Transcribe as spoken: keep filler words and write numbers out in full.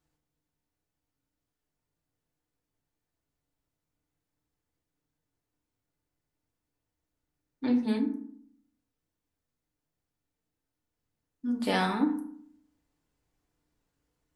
Ujú. Ya.